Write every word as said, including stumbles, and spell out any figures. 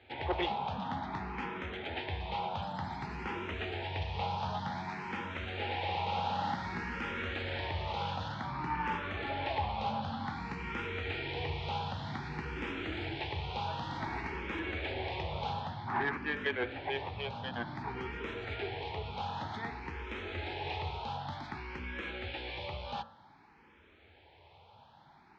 Copy. Fifteen minutes, fifteen minutes.